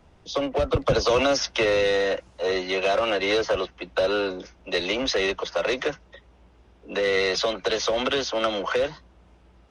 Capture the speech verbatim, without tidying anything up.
Son cuatro personas que eh, llegaron heridas al hospital del I M S S ahí de Costa Rica. De, son tres hombres, una mujer.